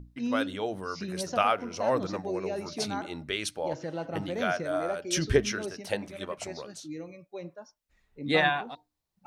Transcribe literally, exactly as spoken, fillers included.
You can buy the over because the Dodgers are the number one over team in baseball, and you got uh, two pitchers that tend to give up some runs. Yeah.